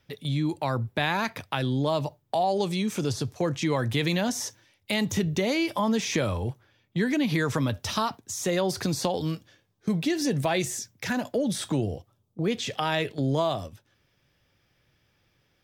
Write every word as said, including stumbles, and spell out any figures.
you are back. I love all of you for the support you are giving us. And today on the show, you're going to hear from a top sales consultant who gives advice kind of old school, which I love.